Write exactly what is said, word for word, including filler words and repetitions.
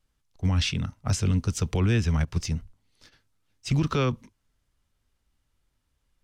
cu mașina, astfel încât să polueze mai puțin. Sigur că